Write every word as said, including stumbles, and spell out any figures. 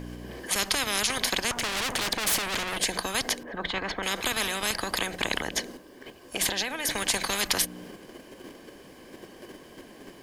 Zato je važno utvrditi je li tretman siguran i učinkovit, zbog čega smo napravili ovaj Cochrane pregled. Istraživali smo učinkovitost